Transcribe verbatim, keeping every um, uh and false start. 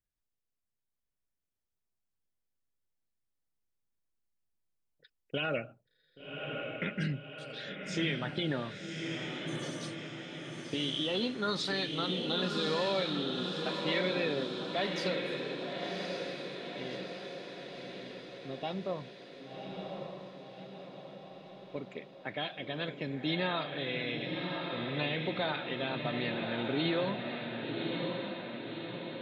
Claro. Sí, me imagino. Sí, y ahí no sé, no, no les llegó el, la fiebre del kitesurf. Eh, ¿No tanto? Porque acá, acá en Argentina, eh, en una época era también en el río.